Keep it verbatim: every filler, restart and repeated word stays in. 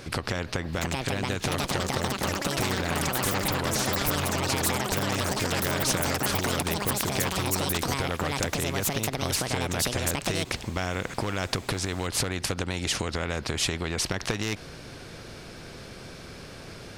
a kertekben rendet raktak, a télen, a tavasszal felhalmozott, remélhetőleg elszáradt hulladékot, kerti hulladékot el akarták égetni, azt megtehették, bár korlátok közé volt szorítva, de mégis volt rá lehetőség, hogy ezt megtegyék.